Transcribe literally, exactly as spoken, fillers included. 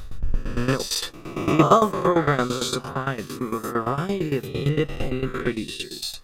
Note: the above programs are supplied through a variety of independent producers.